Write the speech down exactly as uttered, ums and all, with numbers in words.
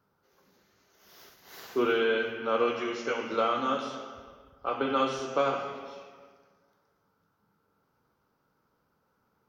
który narodził się dla nas, aby nas zbawić.